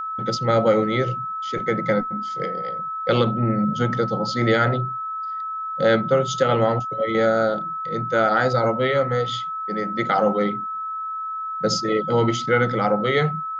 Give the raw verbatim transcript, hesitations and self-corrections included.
شركة اسمها بايونير. الشركة دي كانت في، يلا بدون ذكر تفاصيل يعني. آه، بتقعد تشتغل معاهم شوية. أنت عايز عربية، ماشي بنديك عربية، بس هو بيشتري لك العربية